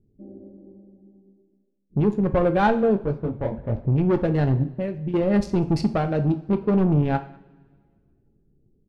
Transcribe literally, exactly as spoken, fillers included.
Io sono Paolo Gallo e questo è un podcast in lingua italiana di S B S in cui si parla di economia.